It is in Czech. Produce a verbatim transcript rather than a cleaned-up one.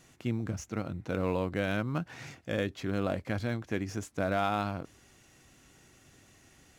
klinickým gastroenterologem, čili lékařem, který se stará